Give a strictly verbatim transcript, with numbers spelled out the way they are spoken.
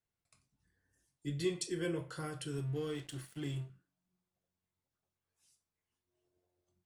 It didn't even occur to the boy to flee.